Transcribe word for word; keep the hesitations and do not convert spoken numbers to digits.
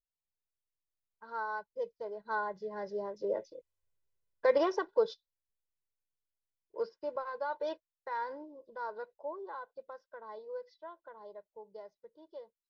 हाँ ठीक चलिए, हाँ जी हाँ जी हाँ जी हाँ जी। कट गया सब कुछ। उसके बाद आप एक पैन डाल रखो, या आपके पास कढ़ाई हो एक्स्ट्रा, कढ़ाई रखो गैस पे, ठीक है।